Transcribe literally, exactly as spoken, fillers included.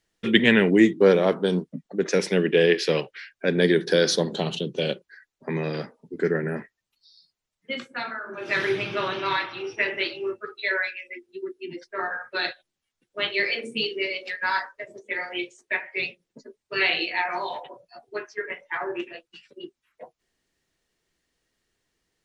the beginning of the week, but I've been I've been testing every day, so I had negative tests, so I'm confident that I'm uh I'm good right now. This summer, with everything going on, you said that you were preparing and that you would be the starter, but when you're in season and you're not necessarily expecting to play at all, what's your mentality like each week?